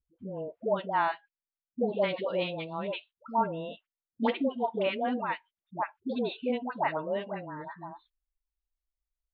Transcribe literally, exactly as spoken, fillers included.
หนูควรจะภูมิใจในตัวเองอย่างน้อยในข้อนี้วันนี้คุณโฟกัสเรื่องว่าจากที่หนีขึ้นตั้งแต่เราเลิกกันมานะคะ